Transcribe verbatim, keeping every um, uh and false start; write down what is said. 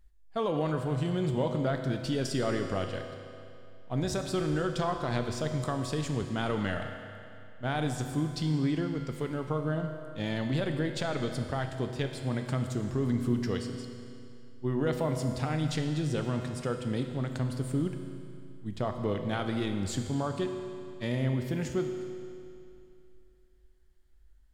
Hello wonderful humans, welcome back to the T S C Audio Project. On this episode of Nerd Talk, I have a second conversation with Matt O'Mara. Matt is the food team leader with the Foot Nerd program, and we had a great chat about some practical tips when it comes to improving food choices. We riff on some tiny changes everyone can start to make when it comes to food. We talk about navigating the supermarket, and we finish with